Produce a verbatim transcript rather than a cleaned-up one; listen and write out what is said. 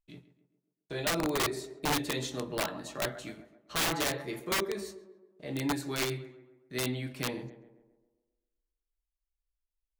So in other words, inattentional blindness, right? You hijack their focus, and in this way, then you can